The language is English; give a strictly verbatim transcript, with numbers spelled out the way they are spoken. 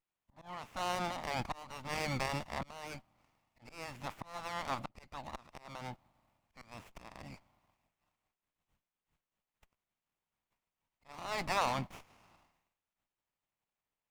bore a son and called his name Ben-Ammi, and he is the father of the people of Ammon to this day. If I don't,